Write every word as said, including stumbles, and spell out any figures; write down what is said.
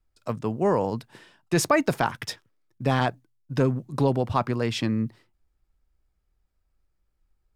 of the world, despite the fact that the global population